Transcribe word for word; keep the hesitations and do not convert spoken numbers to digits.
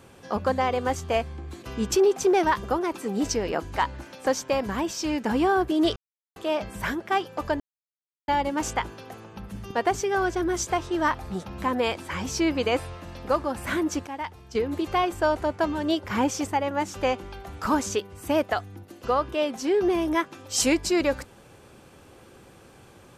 行われまして、いちにちめはごがつにじゅうよっか、そして毎週土曜日に計さんかい行われました。私がお邪魔した日はみっかめ最終日です。ごごさんじから準備体操とともに開始されまして、講師生徒合計じゅうめいが集中力